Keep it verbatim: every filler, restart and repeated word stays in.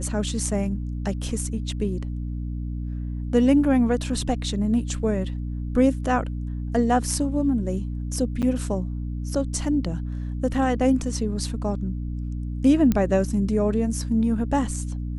is how she's saying, I kiss each bead. The lingering retrospection in each word breathed out a love so womanly, so beautiful, so tender, that her identity was forgotten, even by those in the audience who knew her best.